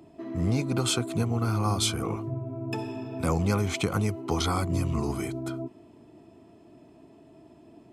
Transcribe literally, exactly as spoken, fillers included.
Nikdo se k němu nehlásil. Neuměl ještě ani pořádně mluvit.